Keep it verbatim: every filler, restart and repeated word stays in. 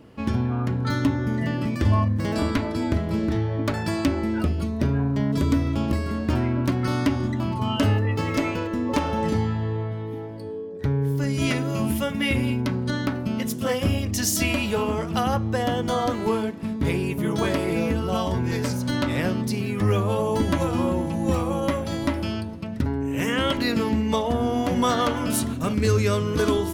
For you, for me, it's plain to see you're up and onward. Pave your way along this empty road, and in a moment a million little